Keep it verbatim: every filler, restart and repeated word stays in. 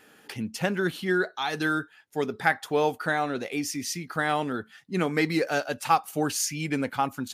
contender here, either for the Pac twelve crown or the A C C crown, or, you know, maybe a, a top four seed in the conference